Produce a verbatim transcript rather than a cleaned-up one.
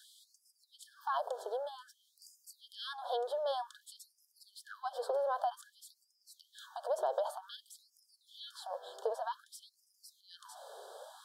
vai conseguir mesmo, chegar no rendimento de hoje, de todas as matérias que você tem. O que você vai perceber é que você vai conseguir